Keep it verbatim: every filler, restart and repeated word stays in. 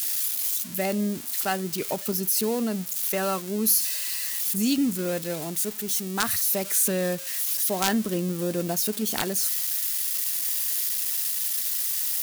wenn quasi die Opposition in Belarus siegen würde und wirklich einen Machtwechsel voranbringen würde und das wirklich alles